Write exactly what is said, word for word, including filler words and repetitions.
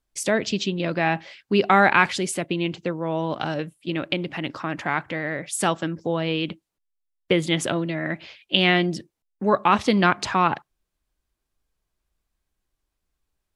start teaching yoga, we are actually stepping into the role of, you know, independent contractor, self-employed business owner, and we're often not taught